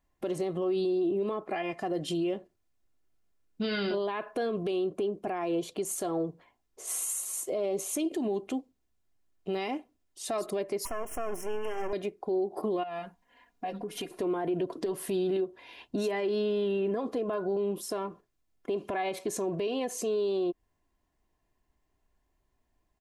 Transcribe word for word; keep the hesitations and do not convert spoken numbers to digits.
Por exemplo, ir em uma praia a cada dia. Hum, Lá também tem praias que são s- é, sem tumulto, né? Só tu vai ter só sozinho, água de coco lá, vai curtir com teu marido, com teu filho. E aí não tem bagunça. Tem praias que são bem assim